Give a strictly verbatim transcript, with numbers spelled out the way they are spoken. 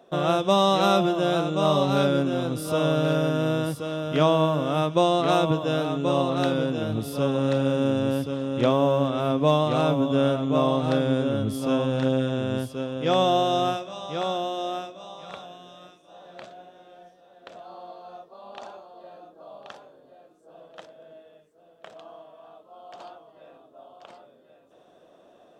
أبا عبد الله الحسين يا أبا عبد الله الحسين يا أبا عبد الله الحسين يا يا